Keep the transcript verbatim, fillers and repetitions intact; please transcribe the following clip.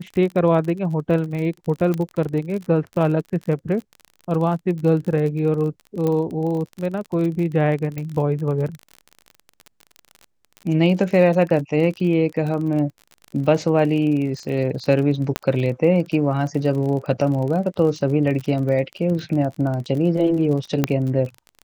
Stay करवा देंगे hotel में, एक होटल बुक कर देंगे गर्ल्स का अलग से सेपरेट, और वहाँ सिर्फ गर्ल्स रहेगी, और उस, वो वो उसमें ना कोई भी जाएगा नहीं, बॉयज वगैरह। नहीं तो फिर ऐसा करते हैं कि एक हम बस वाली से सर्विस बुक कर लेते हैं कि वहां से जब वो खत्म होगा तो सभी लड़कियां बैठ के उसमें अपना चली जाएंगी हॉस्टल के अंदर।